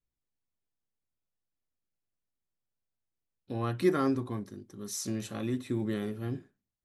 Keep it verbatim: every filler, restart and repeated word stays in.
هو اكيد عنده كونتنت بس مش على اليوتيوب يعني، فاهم؟